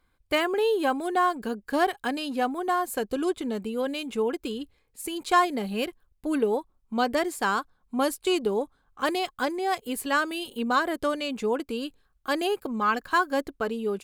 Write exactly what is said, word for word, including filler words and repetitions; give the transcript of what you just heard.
તેમણે યમુના ઘગ્ગર અને યમુના સતલુજ નદીઓને જોડતી સિંચાઈ નહેર, પુલો, મદરસા, મસ્જિદો અને અન્ય ઇસ્લામી ઇમારતોને જોડતી અનેક માળખાગત પરિયોજનાઓ